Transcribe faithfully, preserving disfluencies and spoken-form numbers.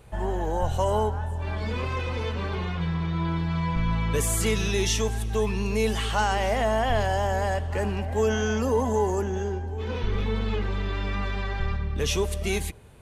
بس اللي شفته من الحياة كان كله لا شفت في